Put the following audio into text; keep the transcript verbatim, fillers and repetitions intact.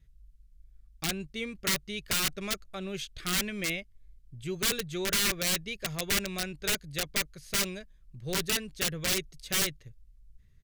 अन्तिम प्रतीकात्मक अनुष्ठानमे, जुगल जोड़ा वैदिक हवन मन्त्रक जपक सङ्ग भोजन चढ़बैत छथि।